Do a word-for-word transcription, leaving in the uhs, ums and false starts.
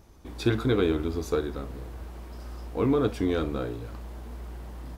제일 큰 애가 열여섯 살이라며. 얼마나 중요한 나이야.